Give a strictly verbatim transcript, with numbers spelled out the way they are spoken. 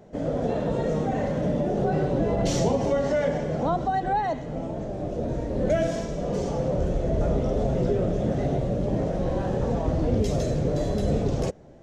One point red. One point red. Red.